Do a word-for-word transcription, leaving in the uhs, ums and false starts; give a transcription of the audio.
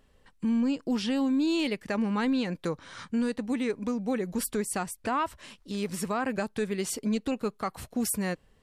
мы уже умели к тому моменту, но это были, был более густой состав, и взвары готовились не только как вкусное